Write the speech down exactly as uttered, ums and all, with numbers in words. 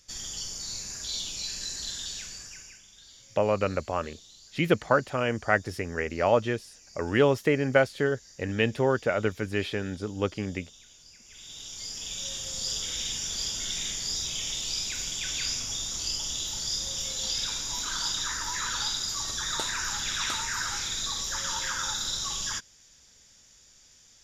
Bala Dandapani. She's a part-time practicing radiologist, a real estate investor, and mentor to other physicians looking to